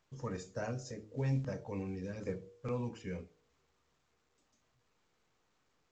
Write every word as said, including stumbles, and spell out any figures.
forestal se cuenta con unidades de producción.